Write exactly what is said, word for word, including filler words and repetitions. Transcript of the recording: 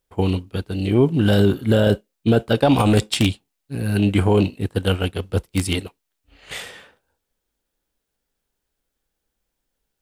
ሆኑበት እንዲሁም ለመጠቀም አመቺ እንዲሆን የተደረገበት ጊዜ ነው